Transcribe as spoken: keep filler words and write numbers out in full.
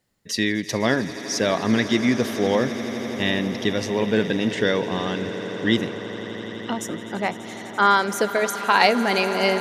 to to learn. So I'm going to give you the floor and give us a little bit of an intro on breathing. Awesome. Okay. Um, so first, hi, my name is